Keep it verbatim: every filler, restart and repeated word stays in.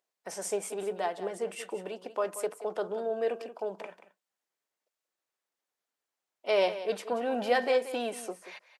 essa sensibilidade, mas eu descobri que pode ser por conta do número que compra. É, eu descobri um dia desse isso.